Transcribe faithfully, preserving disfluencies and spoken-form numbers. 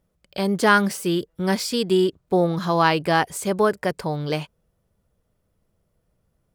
ꯑꯦꯟꯖꯥꯡꯁꯤ ꯉꯁꯤꯗꯤ ꯄꯣꯡ ꯍꯋꯥꯏꯒ ꯁꯦꯕꯣꯠꯀ ꯊꯣꯡꯂꯦ꯫